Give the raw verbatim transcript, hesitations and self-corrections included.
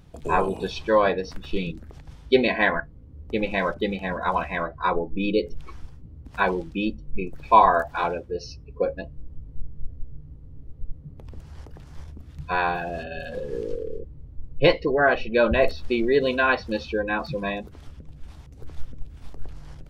I will destroy this machine. Give me a hammer. Give me a hammer. Give me a hammer. I want a hammer. I will beat it. I will beat the tar out of this equipment. Uh, hint to where I should go next would be really nice, Mister Announcer Man.